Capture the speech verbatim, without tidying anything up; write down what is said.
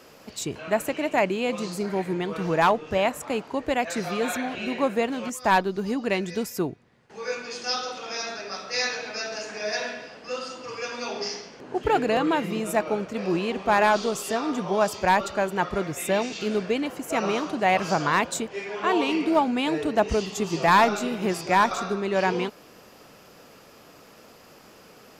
Da Secretaria de Desenvolvimento Rural, Pesca e Cooperativismo do Governo do Estado do Rio Grande do Sul. O Governo do Estado, através da Imater, através da S B R, lança o Programa Gaúcho. O programa visa contribuir para a adoção de boas práticas na produção e no beneficiamento da erva mate, além do aumento da produtividade, resgate do melhoramento